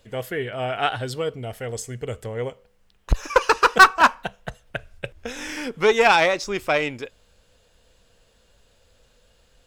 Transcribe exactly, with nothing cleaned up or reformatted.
Duffy, uh, at his wedding, I fell asleep in a toilet. But yeah, I actually find